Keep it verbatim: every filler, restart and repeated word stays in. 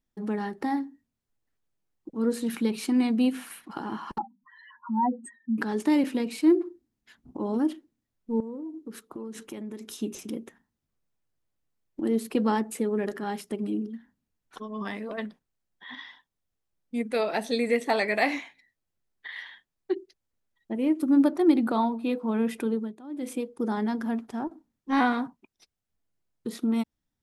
बढ़ाता है और उस रिफ्लेक्शन में भी हाथ निकालता है रिफ्लेक्शन और वो उसको उसके अंदर खींच लेता है और उसके बाद से वो लड़का आज तक नहीं मिला। ओह माय गॉड, ये तो असली जैसा लग रहा है। अरे तुम्हें पता है मेरे गांव की एक हॉरर स्टोरी बताओ। जैसे एक पुराना घर था, हाँ उसमें